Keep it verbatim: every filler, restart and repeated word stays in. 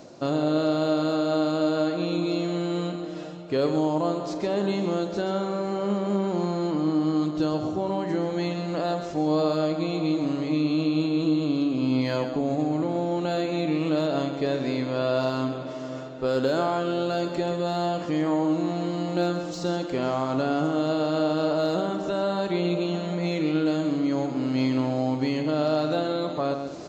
كبرت كلمة تخرج من أفواههم إن يقولون إلا كذبا فلعلك باخع نفسك على آثارهم إن لم يؤمنوا بهذا الحديث